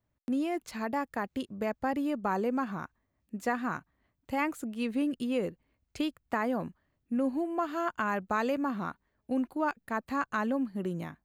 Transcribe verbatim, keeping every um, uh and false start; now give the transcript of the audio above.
ᱱᱤᱭᱟᱹ ᱪᱷᱟᱰᱟ ᱠᱟᱹᱴᱤᱡ ᱵᱮᱯᱟᱨᱤᱭᱟᱹ ᱵᱟᱞᱮᱢᱟᱦᱟ, ᱡᱟᱦᱟᱸ ᱛᱷᱮᱝᱠᱚᱥᱜᱤᱵᱷᱤᱝ ᱤᱭᱟᱹᱨ ᱴᱷᱤᱠ ᱛᱟᱭᱚᱢ ᱧᱩᱦᱩᱢ ᱢᱟᱦᱟ ᱟᱨ ᱵᱟᱞᱮᱢᱟᱦᱟ, ᱩᱱᱠᱩᱣᱟᱜ ᱠᱟᱛᱷᱟ ᱟᱞᱚᱢ ᱦᱤᱲᱤᱧᱟ ᱾